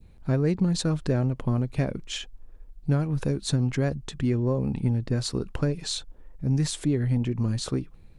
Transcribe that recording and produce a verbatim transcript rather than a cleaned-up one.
I laid myself down upon a couch, not without some dread to be alone in a desolate place, and this fear hindered my sleep.